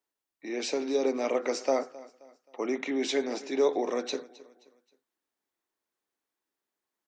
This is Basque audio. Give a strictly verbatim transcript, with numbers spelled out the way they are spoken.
Ihesaldiaren arrakasta poliki bezain astiro urratsak